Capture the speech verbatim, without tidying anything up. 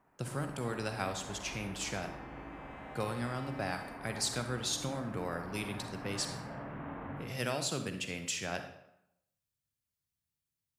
The front door to the house was chained shut. Going around the back, I discovered a storm door leading to the basement. It had also been chained shut,